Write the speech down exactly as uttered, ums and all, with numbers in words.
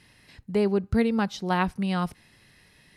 They would pretty much laugh me off.